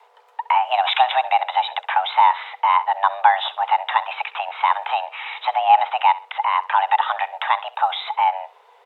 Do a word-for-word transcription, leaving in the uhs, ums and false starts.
Uh, you know, schools wouldn't be in a position to process uh, the numbers within twenty sixteen seventeen, so the aim is to get uh, probably about one hundred twenty posts in